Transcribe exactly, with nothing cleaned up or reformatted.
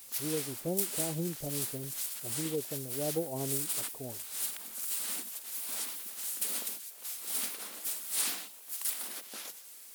He was Lieutenant Calhoun Pennington, and he was from the rebel army of Corinth.